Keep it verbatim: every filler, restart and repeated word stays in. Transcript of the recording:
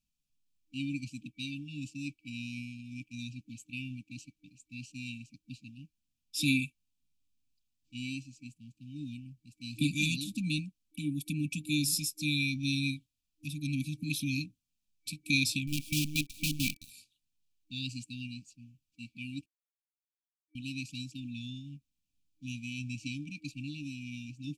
Libre que se te pene, eso de que te secuestren, que te secuestren, ¿no? Sí. Sí, sí, sí, está, está muy bueno. Este, y y esto también, que me gusta mucho, que es este, de, eso cuando viajas por la ciudad, sí, que se llama Fleabag. Ah, sí, está buenísimo. Sí, Fleabag. La de Saints of Law, la de diciembre, que suena la de Snowfall.